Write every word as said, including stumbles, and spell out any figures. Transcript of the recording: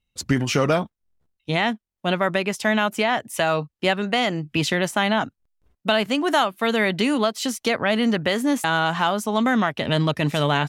So people showed up? Yeah, one of our biggest turnouts yet. So if you haven't been, be sure to sign up. But I think without further ado, let's just get right into business. Uh, how's the lumber market been looking for the last